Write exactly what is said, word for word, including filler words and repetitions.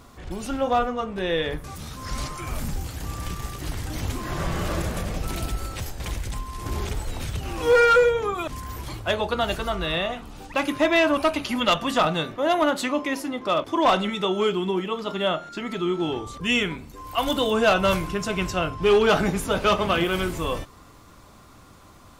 웃으려고 하는 건데. 아이고 끝났네 끝났네. 딱히 패배해도 딱히 기분 나쁘지 않은, 그냥 그냥 즐겁게 했으니까 프로 아닙니다 오해 노노 이러면서 그냥 재밌게 놀고, 님 아무도 오해 안함 괜찮 괜찮 내 오해 안 했어요 막 이러면서